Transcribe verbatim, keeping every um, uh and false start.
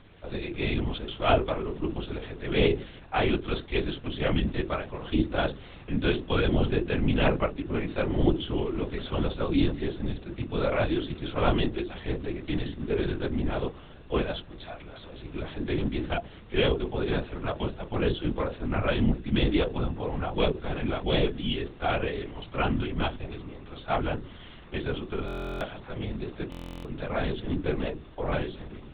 gay homosexual, para los grupos L G T B, hay otros que es exclusivamente para ecologistas. Entonces podemos determinar, particularizar mucho lo que son las audiencias en este tipo de radios y que solamente esa gente que tiene ese interés determinado pueda escucharlas. Así que la gente que empieza, creo que podría hacer una apuesta por eso y por hacer una radio multimedia, pueden poner una webcam en la web y estar eh, mostrando imágenes mientras hablan. Esas otras ventajas también de este tipo de radios en internet o radios en